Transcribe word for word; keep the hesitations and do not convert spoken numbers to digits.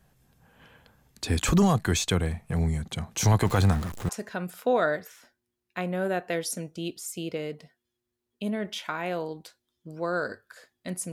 제 초등학교 시절의 영웅이었죠. 중학교까지는 안 갔고요. To come forth, I know that there's some deep-seated inner child work and some